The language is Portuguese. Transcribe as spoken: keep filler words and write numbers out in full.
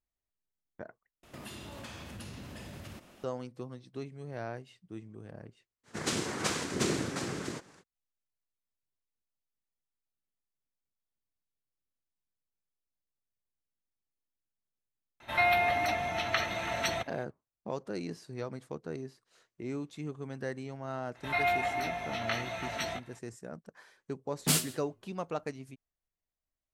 Tá. São em torno de dois mil reais. Dois mil reais. É, falta isso, realmente falta isso. Eu te recomendaria uma trinta sessenta, uma R T X trinta sessenta. Eu posso te explicar o que uma placa de vídeo